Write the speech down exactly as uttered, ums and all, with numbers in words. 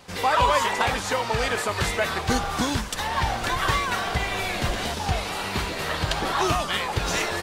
By the way, you trying to show Melina some respect. The big boot.